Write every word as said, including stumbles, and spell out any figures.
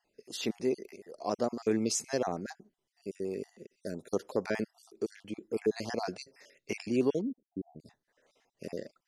Şimdi adam ölmesine rağmen e, yani Kurt Cobain öldü, ölene herhalde elli yıl olmuş. E,